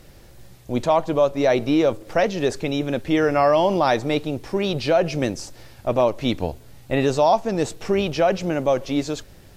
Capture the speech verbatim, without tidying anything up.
We talked about the idea of prejudice can even appear in our own lives, making prejudgments about people. And it is often this prejudgment about Jesus